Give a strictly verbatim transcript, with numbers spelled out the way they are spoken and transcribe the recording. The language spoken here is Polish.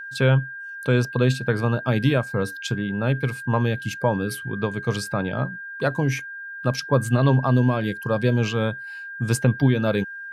to jest podejście tak zwane idea first, czyli najpierw mamy jakiś pomysł do wykorzystania, jakąś na przykład znaną anomalię, która wiemy, że występuje na rynku.